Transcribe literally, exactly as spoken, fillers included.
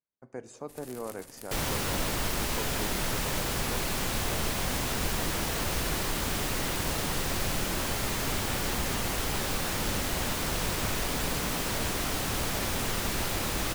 με περισσότερη όρεξη αργότερα είπε ο Μπούγνης για το